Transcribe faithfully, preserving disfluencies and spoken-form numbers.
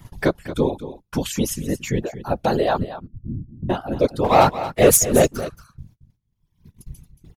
Caputo poursuit ses études à Palerme, un doctorat ès lettres.